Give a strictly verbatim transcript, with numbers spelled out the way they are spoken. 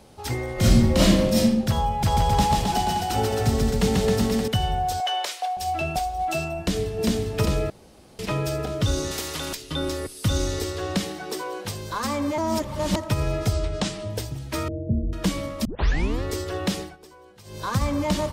I never